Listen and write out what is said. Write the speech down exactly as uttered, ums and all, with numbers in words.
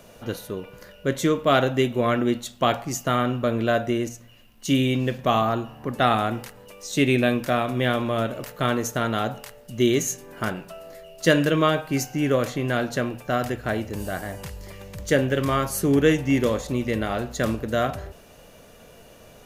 दसो बच्चों, भारत के गुआंढ विच पाकिस्तान, बांग्लादेश, चीन, नेपाल, भूटान, श्रीलंका, म्यांमार, अफगानिस्तान आदि देश हैं। चंद्रमा किसकी रोशनी नाल चमकता दिखाई दिंदा है? चंद्रमा सूरज की रोशनी के नाल चमकदा